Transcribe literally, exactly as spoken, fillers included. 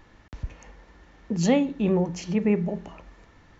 джей и молчаливый боб